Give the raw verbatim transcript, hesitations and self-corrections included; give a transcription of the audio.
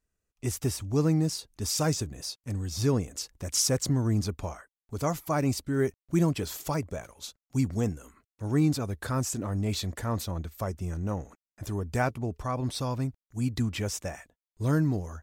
It's this willingness, decisiveness, and resilience that sets Marines apart. With our fighting spirit, we don't just fight battles, we win them. Marines are the constant our nation counts on to fight the unknown. And through adaptable problem solving, we do just that. Learn more